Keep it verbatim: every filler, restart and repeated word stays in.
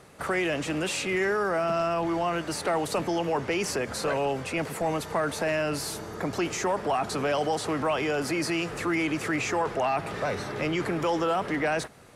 Crate engine. This year, uh, we wanted to start with something a little more basic, so right. G M Performance Parts has complete short blocks available, so we brought you a Z Z three eighty-three short block. Nice. And you can build it up, you guys.